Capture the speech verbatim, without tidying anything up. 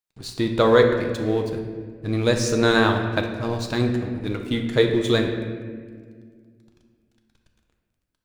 I steered directly towards it, and in less than an hour had cast anchor within a few cables' length.